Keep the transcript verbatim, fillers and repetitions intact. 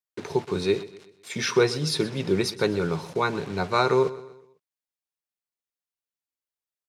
proposé fut choisi celui de l'Espagnol Juan Navarro